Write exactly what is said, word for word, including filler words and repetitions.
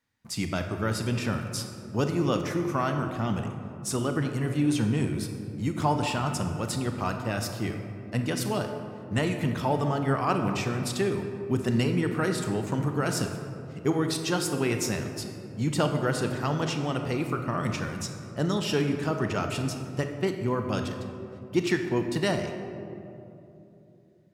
To you by Progressive Insurance. Whether you love true crime or comedy, celebrity interviews or news, you call the shots on what's in your podcast queue. And guess what? Now you can call them on your auto insurance too, with the Name Your Price tool from Progressive. It works just the way it sounds. You tell Progressive how much you want to pay for car insurance, and they'll show you coverage options that fit your budget. Get your quote today